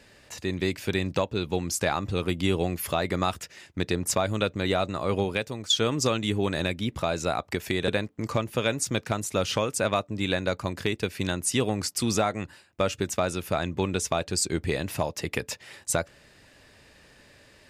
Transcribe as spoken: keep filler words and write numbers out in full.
Den Weg für den Doppelwumms der Ampelregierung freigemacht. Mit dem zweihundert Milliarden Euro Rettungsschirm sollen die hohen Energiepreise abgefedert werden. In Konferenz mit Kanzler Scholz erwarten die Länder konkrete Finanzierungszusagen, beispielsweise für ein bundesweites Ö P N V-Ticket, sagt